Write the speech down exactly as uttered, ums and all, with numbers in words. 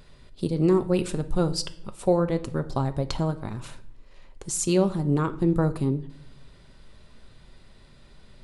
He did not wait for the post, but forwarded the reply by telegraph. The seal had not been broken,